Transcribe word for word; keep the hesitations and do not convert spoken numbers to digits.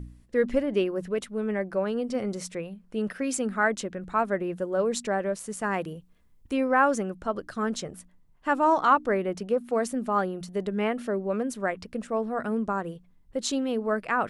The rapidity with which women are going into industry, the increasing hardship and poverty of the lower strata of society, the arousing of public conscience, have all operated to give force and volume to the demand for a woman's right to control her own body, that she may work out